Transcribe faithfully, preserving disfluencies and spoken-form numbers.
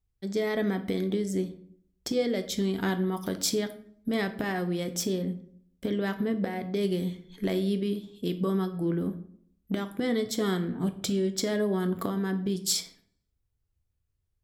Ajara Mapinduzi tye lacung i ot moko cik me apar wiye acel pi lwak me bar dege layibi i boma gulu dok bene con otiyo calo won kom abic.